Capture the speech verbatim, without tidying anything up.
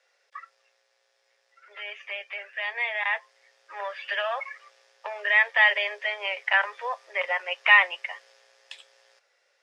Desde temprana edad mostró un gran talento en el campo de la mecánica.